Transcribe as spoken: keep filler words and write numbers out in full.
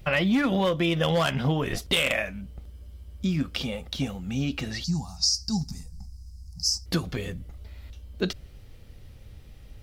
You will be the one who is dead. You can't kill me because you are stupid. Stupid.